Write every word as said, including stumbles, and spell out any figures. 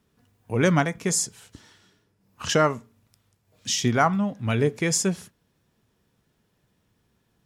עולה מלא כסף. עכשיו, שילמנו מלא כסף